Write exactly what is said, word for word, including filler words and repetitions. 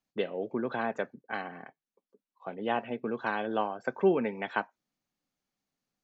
เดี๋ยวคุณลูกค้าจะอ่าขออนุญาตให้คุณลูกค้ารอสักครู่หนึ่งนะครับ